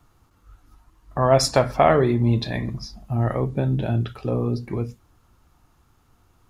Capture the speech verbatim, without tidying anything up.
Rastafari meetings are opened and closed with